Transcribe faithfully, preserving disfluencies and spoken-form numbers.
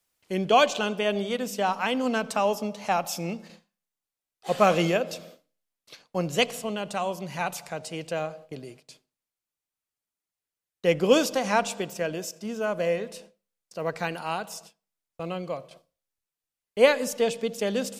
In Deutschland werden jedes Jahr hunderttausend Herzen operiert und sechshunderttausend Herzkatheter gelegt. Der größte Herzspezialist dieser Welt ist aber kein Arzt, sondern Gott. Er ist der Spezialist